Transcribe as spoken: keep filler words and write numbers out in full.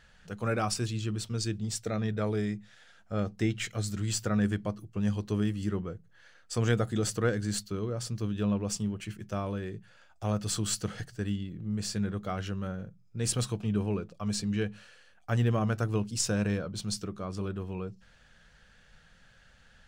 Tak nedá se říct, že bychom z jedné strany dali uh, tyč a z druhé strany vypad úplně hotový výrobek. Samozřejmě takovéhle stroje existují, já jsem to viděl na vlastní oči v Itálii, ale to jsou stroje, které my si nedokážeme, nejsme schopni dovolit. A myslím, že ani nemáme tak velký série, aby jsme si to dokázali dovolit.